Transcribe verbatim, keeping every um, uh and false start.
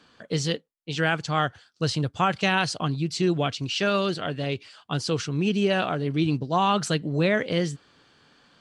Is it, is your avatar listening to podcasts on YouTube, watching shows? Are they on social media? Are they reading blogs? Like, where is